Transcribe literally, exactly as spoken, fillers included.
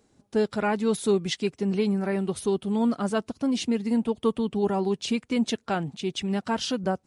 ТК радиосу Бишкектин Ленин райондук сотунун азаттыктын ишмердигин токтотуу тууралуу чектен чыккан чечимине каршы дат